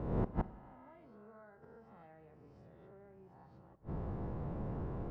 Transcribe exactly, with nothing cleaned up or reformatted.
What is your area research? Where are you at?